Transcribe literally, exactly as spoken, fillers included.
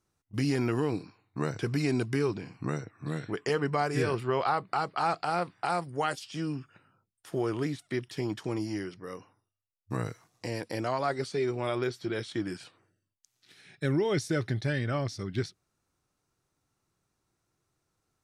be in the room, right? To be in the building, right? Right. With everybody yeah. else, bro. I've I've I've I've watched you for at least fifteen, twenty years, bro. Right. And and all I can say is when I listen to that shit is, and Roy's self-contained also, just.